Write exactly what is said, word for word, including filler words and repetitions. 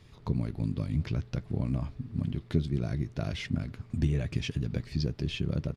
komoly gondaink lettek volna mondjuk közvilágítás, meg bérek és egyebek fizetésével. Tehát